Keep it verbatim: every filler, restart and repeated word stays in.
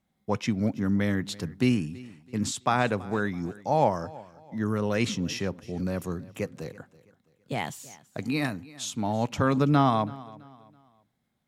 what you want your marriage to be, in spite of where you are, your relationship will never get there. Yes. Again, small turn of the knob,